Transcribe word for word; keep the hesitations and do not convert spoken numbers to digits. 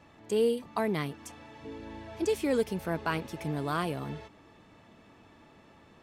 day or night. And if you're looking for a bank you can rely on,